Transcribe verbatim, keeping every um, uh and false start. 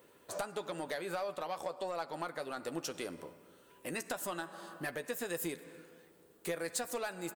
tanto como que habéis dado trabajo a toda la comarca durante mucho tiempo. En esta zona me apetece decir que rechazo la amnistía